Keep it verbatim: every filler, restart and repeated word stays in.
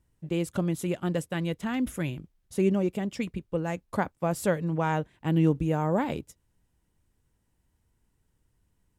days coming so you understand your time frame. So you know you can treat people like crap for a certain while and you'll be all right.